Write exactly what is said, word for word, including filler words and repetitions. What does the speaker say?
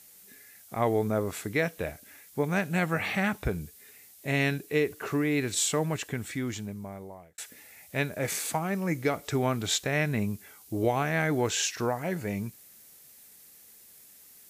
I will never forget that. Well, that never happened. And it created so much confusion in my life. And I finally got to understanding why I was striving